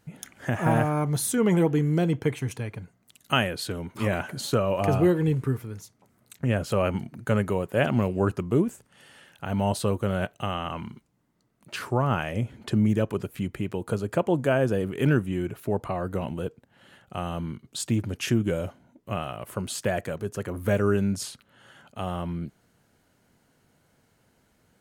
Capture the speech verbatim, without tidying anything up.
uh, I'm assuming there will be many pictures taken. I assume, oh, yeah. So because uh, we're going to need proof of this. Yeah, so I'm going to go with that. I'm going to work the booth. I'm also going to um, try to meet up with a few people because a couple of guys I've interviewed for Power Gauntlet, um, Steve Machuga uh, from Stack Up. It's like a veterans um,